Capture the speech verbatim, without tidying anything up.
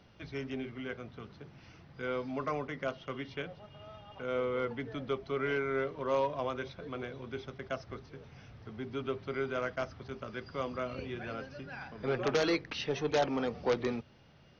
সেই জিনিসগুলি এখন চলছে। মোটামুটি কাজ সবই শেষ। বিদ্যুৎ দপ্তরের ওরাও আমাদের মানে ওদের সাথে কাজ করছে, তো বিদ্যুৎ দপ্তরের যারা কাজ করছে তাদেরকেও আমরা ইয়ে জানাচ্ছি। টোটালি শেষ হতে আর মানে কয়দিন?